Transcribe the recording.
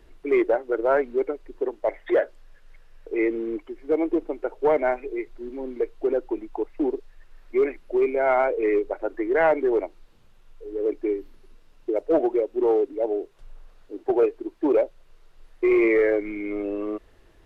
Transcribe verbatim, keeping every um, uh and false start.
completa, ¿verdad? Y otras que fueron parciales. En, precisamente en Santa Juana eh, estuvimos en la escuela Colicó Sur, que es una escuela eh, bastante grande, bueno, obviamente queda poco, queda puro, digamos, un poco de estructura. Eh,